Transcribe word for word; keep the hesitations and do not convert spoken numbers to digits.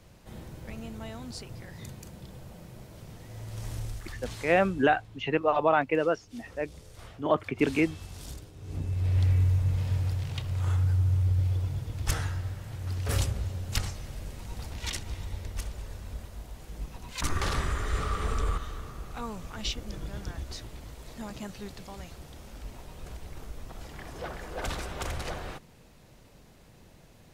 bring in my own seeker. تكسب كام؟ لا مش هتبقى عبارة عن كده، بس محتاج نقط كتير جدا. Oh, I shouldn't have done that. No, I can't loot the volley.